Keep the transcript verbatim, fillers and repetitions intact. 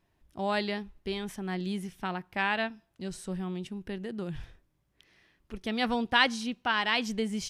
olha, pensa, analisa e fala, cara, eu sou realmente um perdedor. Porque a minha vontade de parar e de desistir